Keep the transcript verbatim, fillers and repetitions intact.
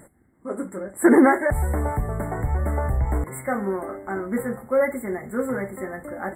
わざとだ。それなんかしかもあの別にここだけじゃない、ゾゾだけじゃなく、あっ